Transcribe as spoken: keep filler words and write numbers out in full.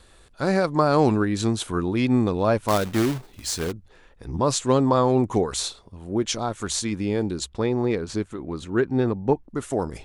"I have my own reasons for leading the life I do," he said, "and must run my own course, of which I foresee the end as plainly as if it was written in a book before me.